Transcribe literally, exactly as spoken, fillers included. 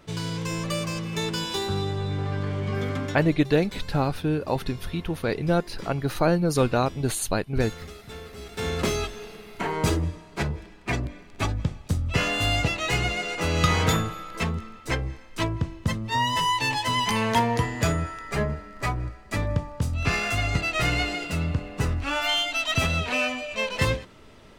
Eine Gedenktafel auf dem Friedhof erinnert an gefallene Soldaten des Zweiten Weltkriegs.